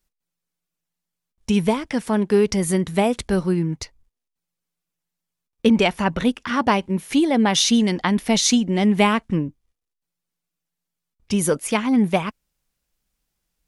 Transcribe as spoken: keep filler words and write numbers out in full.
Die Werke von Goethe sind weltberühmt. In der Fabrik arbeiten viele Maschinen an verschiedenen Werken. Die sozialen Werke